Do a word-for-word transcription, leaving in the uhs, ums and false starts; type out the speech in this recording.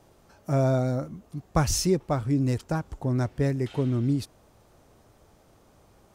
euh, passer par une étape qu'on appelle l'économie